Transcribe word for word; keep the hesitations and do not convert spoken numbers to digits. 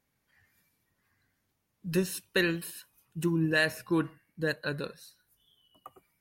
These pills do less good than others.